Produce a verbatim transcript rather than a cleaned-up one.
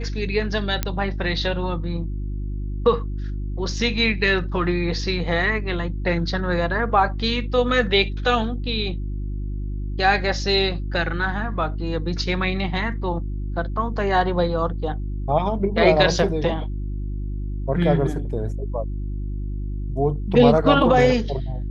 Experience है, मैं तो भाई फ्रेशर हूँ अभी। तो उसी की टे- थोड़ी सी है कि लाइक टेंशन वगैरह है। बाकी तो मैं देखता हूँ कि क्या कैसे करना है। बाकी अभी छह महीने हैं तो करता हूँ तैयारी भाई, और क्या हाँ हाँ क्या बिल्कुल ही कर आराम से सकते देखो। हैं। और क्या हम्म कर सकते हम्म। हैं, सही बात। वो तुम्हारा काम बिल्कुल तो भाई। मेहनत करना है।